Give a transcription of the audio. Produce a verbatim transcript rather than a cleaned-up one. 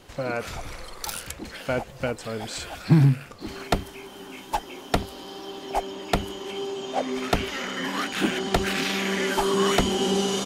Bad. Bad, bad times.